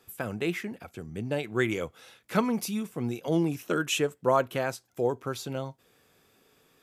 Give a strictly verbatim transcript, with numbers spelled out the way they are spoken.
Foundation After Midnight Radio, coming to you from the only third shift broadcast for personnel.